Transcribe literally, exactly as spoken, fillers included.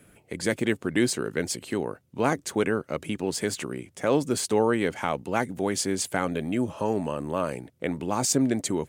Executive producer of Insecure, Black Twitter, A People's History, tells the story of how Black voices found a new home online and blossomed into a